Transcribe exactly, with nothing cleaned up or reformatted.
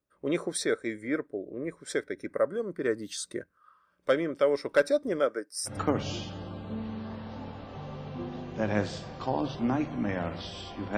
У них у всех, и Whirlpool, у них у всех такие проблемы периодически. Помимо того, что котят не надо...